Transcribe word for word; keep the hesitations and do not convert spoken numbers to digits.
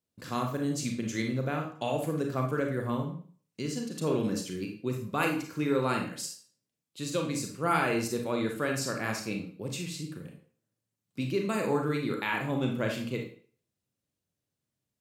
confidence you've been dreaming about, all from the comfort of your home, isn't a total mystery with Byte clear aligners. Just don't be surprised if all your friends start asking, what's your secret? Begin by ordering your at-home impression kit